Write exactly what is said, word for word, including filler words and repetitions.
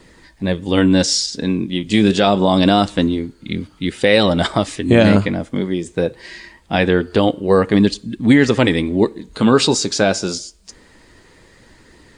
And I've learned this, and you do the job long enough and you, you, you fail enough and yeah. you make enough movies that either don't work. I mean, there's, weird's a funny thing. Commercial success is